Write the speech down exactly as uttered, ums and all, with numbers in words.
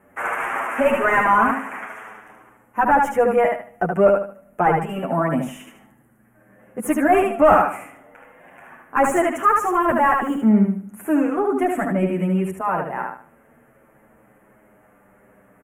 Hey, Grandma, how about you go get a book by Dean Ornish? It's a great book. I said it talks a lot about eating food, a little different maybe than you've thought about.